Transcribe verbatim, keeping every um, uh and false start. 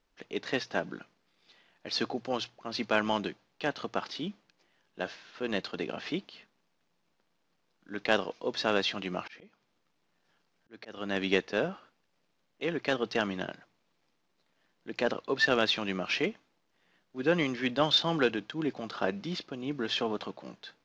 est très stable. Elle se compose principalement de quatre parties: la fenêtre des graphiques, le cadre observation du marché, le cadre navigateur et le cadre terminal. Le cadre observation du marché vous donne une vue d'ensemble de tous les contrats disponibles sur votre compte.